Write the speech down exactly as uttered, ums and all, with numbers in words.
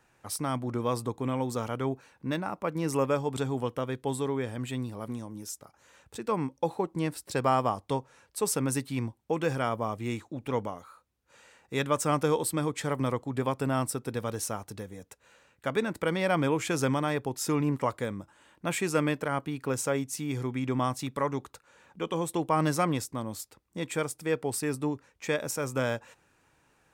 Krásná budova s dokonalou zahradou nenápadně z levého břehu Vltavy pozoruje hemžení hlavního města. Přitom ochotně vstřebává to, co se mezitím odehrává v jejich útrobách. Je dvacátého osmého června roku devatenáct set devadesát devět. Kabinet premiéra Miloše Zemana je pod silným tlakem. Naši zemi trápí klesající hrubý domácí produkt. Do toho stoupá nezaměstnanost. Je čerstvě po sjezdu ČSSD.